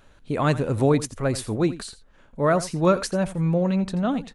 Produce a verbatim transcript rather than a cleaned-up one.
He either avoids the place for weeks, or else he works there from morning to night.